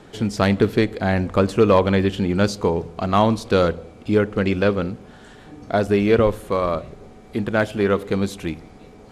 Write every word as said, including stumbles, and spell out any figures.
Scientific and Cultural Organization UNESCO announced uh, year twenty eleven as the year of uh, International Year of Chemistry.